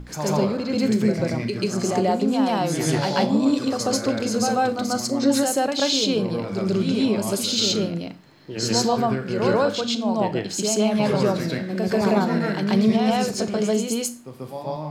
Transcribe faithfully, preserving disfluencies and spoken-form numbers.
Встаю перед выбором, их взгляды меняются. Одни их поступки вызывают у нас ужас и отвращение, другие — восхищение. Словом, героев очень много, и все они объемные, многогранные. Они меняются под воздействием